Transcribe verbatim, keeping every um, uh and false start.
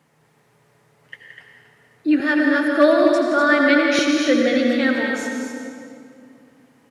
You have enough gold to buy many sheep and many camels.